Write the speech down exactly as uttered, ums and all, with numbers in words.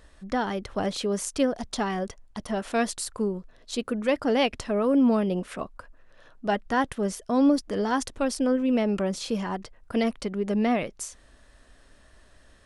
died while she was still a child at her first school. She could recollect her own mourning frock, but that was almost the last personal remembrance she had connected with the Merritts.